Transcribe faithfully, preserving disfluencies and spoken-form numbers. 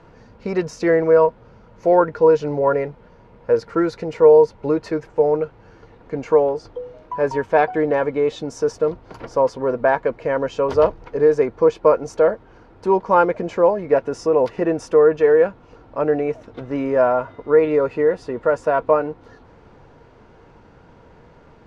heated steering wheel, forward collision warning, has cruise controls, Bluetooth phone controls, has your factory navigation system. It's also where the backup camera shows up. It is a push button start, dual climate control. You got this little hidden storage area underneath the uh, radio here, so you press that button,